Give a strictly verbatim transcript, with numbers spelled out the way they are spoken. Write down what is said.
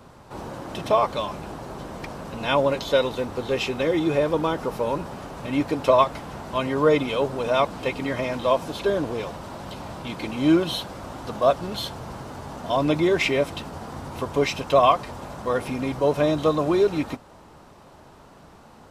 to talk on. And now when it settles in position there, you have a microphone and you can talk on your radio without taking your hands off the steering wheel. You can use the buttons on the gear shift for push to talk, or if you need both hands on the wheel, you can